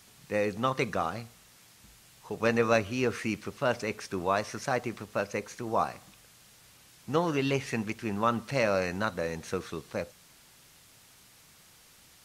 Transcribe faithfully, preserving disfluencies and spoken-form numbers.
There is not a guy who, whenever he or she prefers X to Y, society prefers X to Y. No relation between one pair or another in social prep.